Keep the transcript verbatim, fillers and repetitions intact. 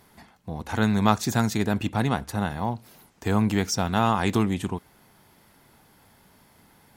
뭐 다른 음악 시상식에 대한 비판이 많잖아요. 대형 기획사나 아이돌 위주로